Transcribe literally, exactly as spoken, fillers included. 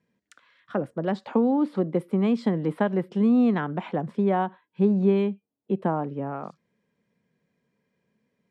خلص بلشت حوس، والديستنيشن اللي صار لي سنين عم بحلم فيها هي إيطاليا.